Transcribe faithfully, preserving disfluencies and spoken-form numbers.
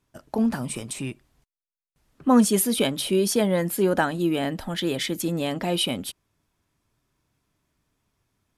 工党选区。孟西斯选区现任自由党议员，同时也是今年该选区